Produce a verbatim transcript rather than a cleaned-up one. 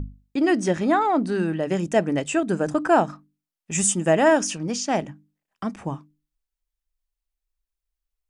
Il ne dit rien de la véritable nature de votre corps. Juste une valeur sur une échelle, un poids.